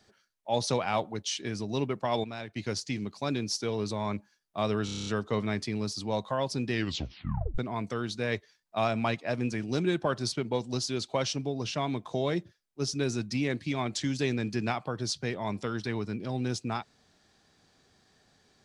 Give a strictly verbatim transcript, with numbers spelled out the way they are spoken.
also out, which is a little bit problematic because Steve McClendon still is on uh, the reserve COVID nineteen list as well. Carlton Davis on Thursday, uh, and Mike Evans, a limited participant, both listed as questionable. LaShawn McCoy listed as a D N P on Tuesday and then did not participate on Thursday with an illness not